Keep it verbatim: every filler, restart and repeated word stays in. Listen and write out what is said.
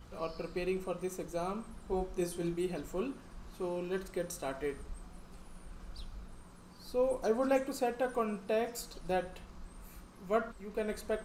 or preparing for this exam. Hope this will be helpful. So let's get started. So I would like to set a context that what you can expect